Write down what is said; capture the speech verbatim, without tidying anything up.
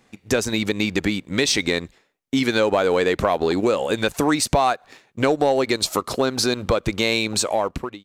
doesn't even need to beat Michigan, even though, by the way, they probably will. In the three spot, no mulligans for Clemson, but the games are pretty